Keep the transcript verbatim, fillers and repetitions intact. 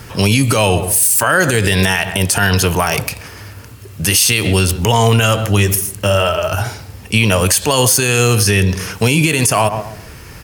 When you go further than that in terms of like the shit was blown up with uh, you know, explosives, and when you get into all